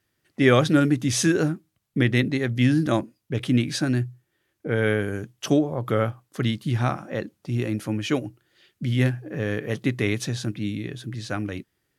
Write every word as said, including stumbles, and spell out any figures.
Det er også noget med, at de sidder med den der viden om, hvad kineserne øh, tror og gør, fordi de har alt det her information via øh, alt det data, som de, som de samler ind.